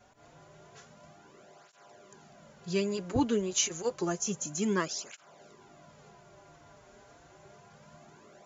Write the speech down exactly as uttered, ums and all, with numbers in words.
Я не буду ничего платить, иди нахер.